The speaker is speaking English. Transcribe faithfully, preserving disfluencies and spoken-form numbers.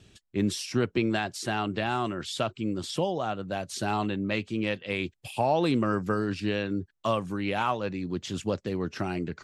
in stripping that sound down or sucking the soul out of that sound and making it a polymer version of reality, which is what they were trying to